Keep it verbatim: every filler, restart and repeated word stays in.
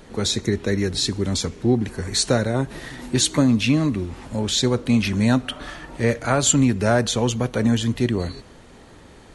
com a Secretaria de Segurança Pública, estará expandindo o seu atendimento é, às unidades, aos batalhões do interior.